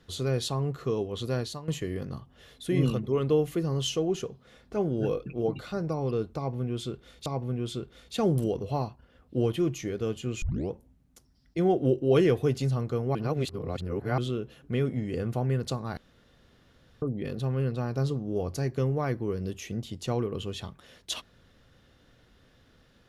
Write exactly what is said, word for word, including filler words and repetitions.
我是在商科，我是在商学院呐、所以很嗯多人都非常的 social。但我我看到的大部分就是大部分就是像我的话，我就觉得就是说，因为我我也会经常跟外人家有了就是没有语言方面的障碍，语言上面的障碍，但是我在跟外国人的群体交流的时候，想